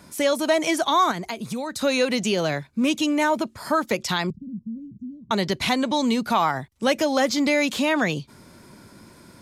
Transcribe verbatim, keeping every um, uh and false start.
Sales event is on at your Toyota dealer, making now the perfect time on a dependable new car, like a legendary Camry.